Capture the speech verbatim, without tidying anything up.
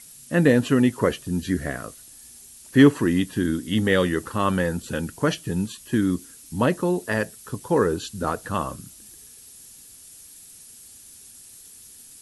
and answer any questions you have. Feel free to email your comments and questions to michael at kokoris dot com.